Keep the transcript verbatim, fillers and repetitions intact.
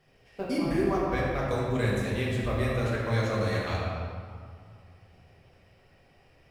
I była pewna konkurencja. Nie wiem, czy pamiętasz, jak moja żona jechała.